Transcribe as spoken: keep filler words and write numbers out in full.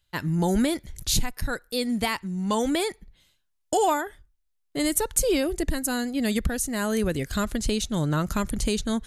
that moment, check her in that moment, or, and it's up to you, depends on, you know, your personality, whether you're confrontational or non-confrontational,